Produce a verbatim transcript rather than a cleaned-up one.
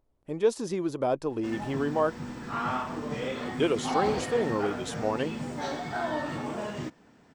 And just as he was about to leave, he remarked, "I did a strange thing early this morning."